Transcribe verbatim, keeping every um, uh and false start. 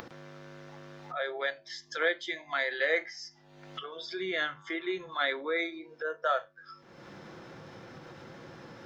I went stretching my legs loosely and feeling my way in the dark.